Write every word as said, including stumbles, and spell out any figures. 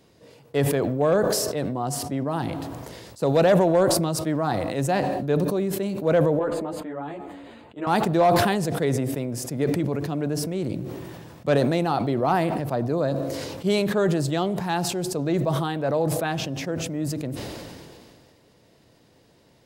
If it works, it must be right. So whatever works must be right. Is that biblical, you think? Whatever works must be right? You know, I could do all kinds of crazy things to get people to come to this meeting, but it may not be right if I do it. He encourages young pastors to leave behind that old-fashioned church music and